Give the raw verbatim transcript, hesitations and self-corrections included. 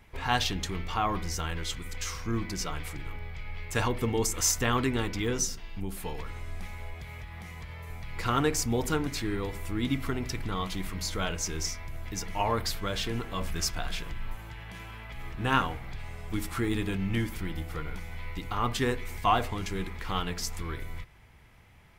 Passion to empower designers with true design freedom, to help the most astounding ideas move forward. Konic's multi-material three D printing technology from Stratasys is our expression of this passion. Now, we've created a new three D printer, the Objet five hundred Konix three.